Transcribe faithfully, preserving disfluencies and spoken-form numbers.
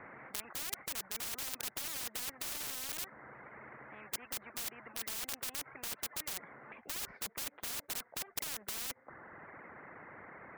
bem conhecido. E eu lembro até hoje, desde manhã, em briga de marido e mulher, ninguém se mete a colher. Isso porque, para compreender